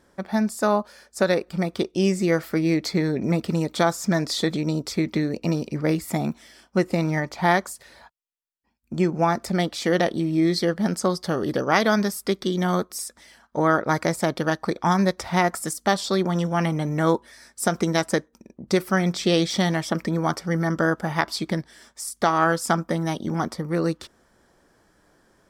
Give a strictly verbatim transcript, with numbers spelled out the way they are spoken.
a pencil so that it can make it easier for you to make any adjustments should you need to do any erasing within your text. You want to make sure that you use your pencils to either write on the sticky notes or, like I said, directly on the text, especially when you want to note something that's a differentiation or something you want to remember. Perhaps you can star something that you want to really